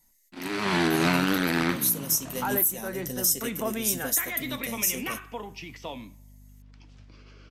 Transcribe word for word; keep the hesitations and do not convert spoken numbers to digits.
Ale ti to nie chcę, pripominať. Tak ja ti to pripomeniem, nad poručík som.